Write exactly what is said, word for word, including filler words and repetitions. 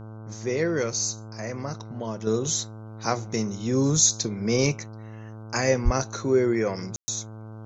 Various iMac models have been used to make iMaquariums.